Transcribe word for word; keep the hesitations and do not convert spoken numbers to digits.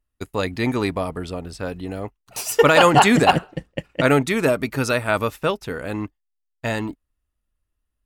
with like dingly bobbers on his head, you know? But I don't do that. I don't do that because I have a filter. And, and